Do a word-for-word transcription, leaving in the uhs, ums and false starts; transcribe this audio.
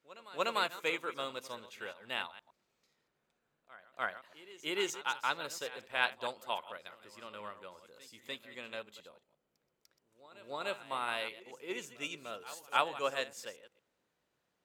One of my favorite moments on the trip. Now, all right, it is, I, I'm going to say, Pat, don't talk right now because you don't know where I'm going with this. You think you're going to know, but you don't. One of my, well, it is the most, I will go ahead and say it.